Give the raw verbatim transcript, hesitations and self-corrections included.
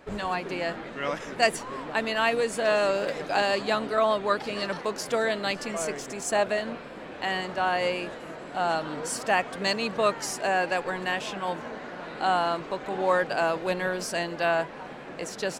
No idea. Really? That's. I mean, I was a, a young girl working in a bookstore in nineteen sixty-seven, and I um, stacked many books uh, that were National uh, Book Award uh, winners, and uh, it's just